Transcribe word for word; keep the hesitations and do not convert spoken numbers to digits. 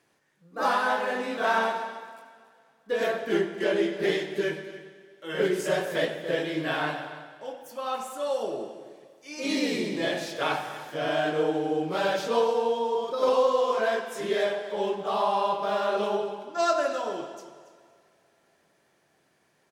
Waar waar, de Tukkeli Peter, onze Veterinaar. Und zwar so, eine Stachel umschlagen, durchziehen und runterlassen.